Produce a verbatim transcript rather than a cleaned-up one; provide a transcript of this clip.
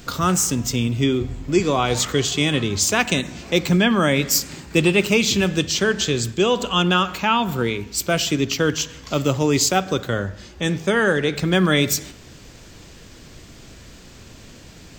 Constantine, who legalized Christianity. Second, it commemorates the dedication of the churches built on Mount Calvary, especially the Church of the Holy Sepulchre. And third, it commemorates